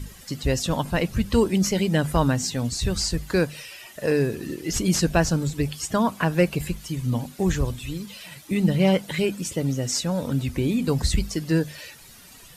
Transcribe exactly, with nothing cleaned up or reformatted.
situation, enfin, est plutôt une série d'informations sur ce que euh, il se passe en Ouzbékistan, avec effectivement aujourd'hui une ré réislamisation du pays, donc suite de